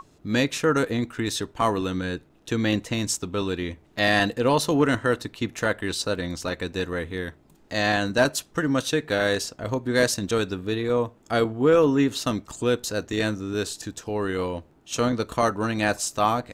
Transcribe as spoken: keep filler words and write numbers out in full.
Make sure to increase your power limit to maintain stability. And it also wouldn't hurt to keep track of your settings like I did right here. And that's pretty much it, guys. I hope you guys enjoyed the video. I will leave some clips at the end of this tutorial showing the card running at stock